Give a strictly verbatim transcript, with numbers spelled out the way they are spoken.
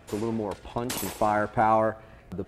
It's a little more punch and firepower. The